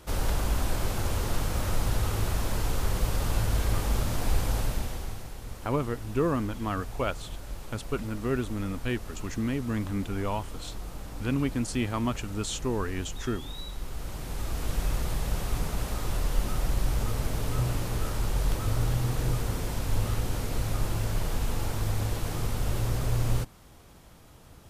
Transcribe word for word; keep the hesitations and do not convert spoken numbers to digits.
However, Durham, at my request, has put an advertisement in the papers which may bring him to the office. Then we can see how much of this story is true.